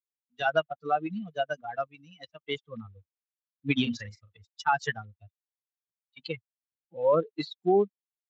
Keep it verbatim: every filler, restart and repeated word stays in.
ज़्यादा पतला भी नहीं और ज़्यादा गाढ़ा भी नहीं, ऐसा पेस्ट बना लो, मीडियम साइज़ का पेस्ट, छाछ डालकर, ठीक है? और इसको